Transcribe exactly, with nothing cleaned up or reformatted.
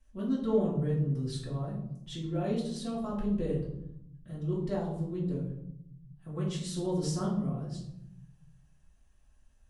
When the dawn reddened the sky, she raised herself up in bed and looked out of the window, and when she saw the sun rise,